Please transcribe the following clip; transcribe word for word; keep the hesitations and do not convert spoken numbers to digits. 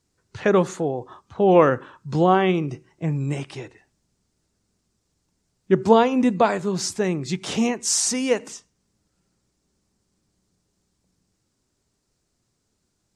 pitiful, poor, blind, and naked. You're blinded by those things. You can't see it.